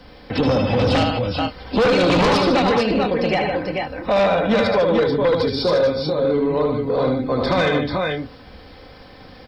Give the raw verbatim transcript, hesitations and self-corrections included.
What are most about bringing people together? together. Uh, yes, well, yes, budget, so, so we were on, on, on time, time.